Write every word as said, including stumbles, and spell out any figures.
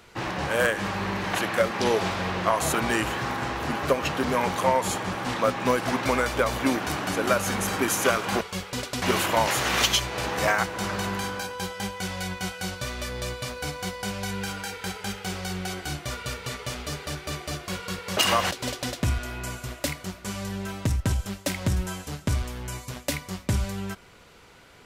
Hey, c'est Calbo, Arsenic. Depuis le temps que je te mets en transe, maintenant écoute mon interview. Celle-là, c'est une spéciale pour de France. Yeah.